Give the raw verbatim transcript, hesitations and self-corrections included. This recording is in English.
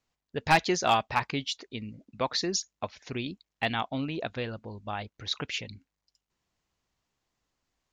The patches are packaged in boxes of three and are only available by prescription.